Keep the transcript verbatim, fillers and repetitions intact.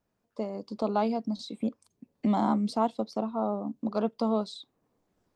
ت تطلّعيها تنشّفي ما مش عارفة بصراحة ما جرّبتهاش.